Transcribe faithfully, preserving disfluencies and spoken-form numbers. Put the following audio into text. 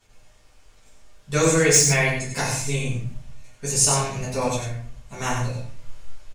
Dover is married to Kathleen, with a son and a daughter, Amanda.